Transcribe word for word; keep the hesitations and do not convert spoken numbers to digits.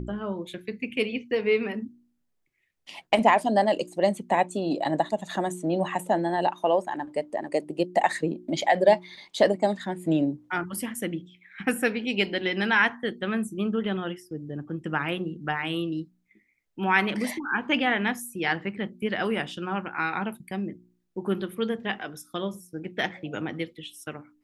وشفت كارير تماما. انت عارفه ان انا الاكسبيرينس بتاعتي انا داخله في الخمس سنين وحاسه ان انا لا خلاص انا بجد انا بجد جبت اخري، مش قادره مش قادره اكمل خمس سنين. اه بصي حاسه بيكي حاسه بيكي جدا، لان انا قعدت الثمان سنين دول يا نهار اسود، انا كنت بعاني بعاني معاناه. بصي قعدت اجي على نفسي على فكره كتير قوي عشان اعرف أعرف اكمل، وكنت المفروض اترقى بس خلاص جبت اخري بقى، ما قدرتش الصراحه.